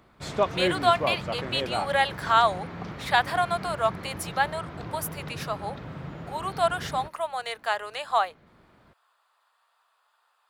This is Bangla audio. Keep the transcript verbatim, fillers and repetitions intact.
মেরুদণ্ডের এপিডিউরাল ঘাও সাধারণত রক্তে জীবাণুর উপস্থিতি সহ গুরুতর সংক্রমণের কারণে হয়।